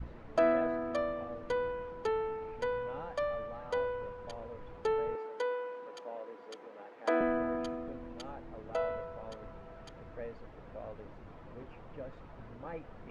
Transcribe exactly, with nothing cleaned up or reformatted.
Which just might be